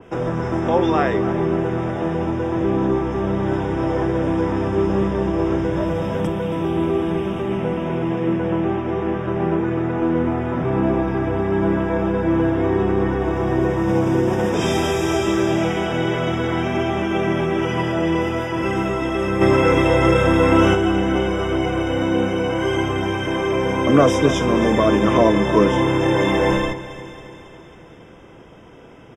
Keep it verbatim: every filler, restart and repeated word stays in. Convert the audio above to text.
Olay. I'm not snitching on nobody in Harlem, question.